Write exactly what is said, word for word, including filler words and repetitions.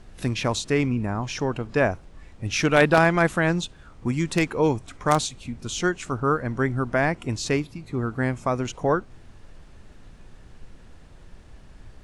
Nothing shall stay me now, short of death. And should I die, my friends, will you take oath to prosecute the search for her and bring her back in safety to her grandfather's court?